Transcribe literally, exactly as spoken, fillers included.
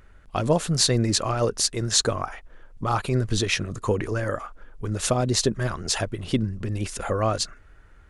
I've often seen these islets in the sky, marking the position of the Cordillera, when the far distant mountains have been hidden beneath the horizon.